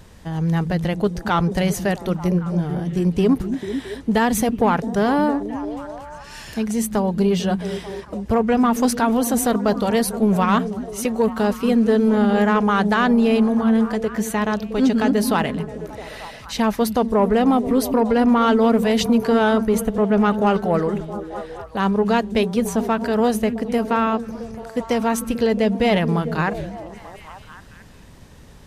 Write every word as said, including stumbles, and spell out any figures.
Ne-am petrecut cam trei sferturi din, din timp, dar se poartă. Există o grijă. Problema a fost că am vrut să sărbătoresc cumva. Sigur că fiind în Ramadan, ei nu mănâncă decât seara după ce cade soarele. Și a fost o problemă, plus problema lor veșnică este problema cu alcoolul. L-am rugat pe ghid să facă rost de câteva, câteva sticle de bere măcar.